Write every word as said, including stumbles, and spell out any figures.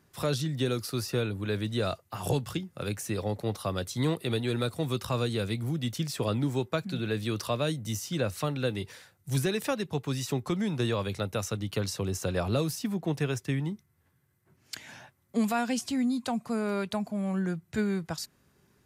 Fragile dialogue social, vous l'avez dit, a, a repris avec ses rencontres à Matignon. Emmanuel Macron veut travailler avec vous, dit-il, sur un nouveau pacte de la vie au travail d'ici la fin de l'année. Vous allez faire des propositions communes d'ailleurs avec l'intersyndicale sur les salaires. Là aussi, vous comptez rester unis ? On va rester unis tant que, tant qu'on le peut, parce que